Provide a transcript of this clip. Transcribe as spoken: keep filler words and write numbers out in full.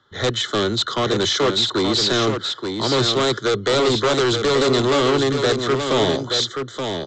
Hedge funds caught in the short squeeze sound almost like the Bailey Brothers building and loan in Bedford Falls.